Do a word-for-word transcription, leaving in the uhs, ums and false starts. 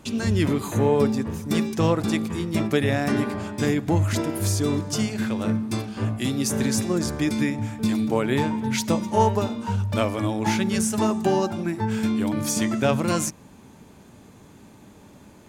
Не выходит ни тортик и ни пряник. Дай бог, чтоб все утихло и не стряслось беды. Тем более, что оба давно уж не свободны, и он всегда в раз...